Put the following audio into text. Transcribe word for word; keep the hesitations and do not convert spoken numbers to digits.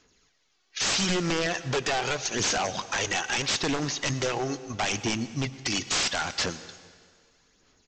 Vielmehr bedarf es auch einer Einstellungsänderung bei den Mitgliedstaaten.